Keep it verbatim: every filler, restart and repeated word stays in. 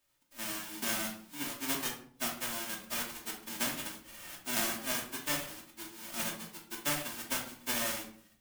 And, uh, you know, if you look at not necessarily an article of convention, uh, as protection, uh, as protection, it doesn't say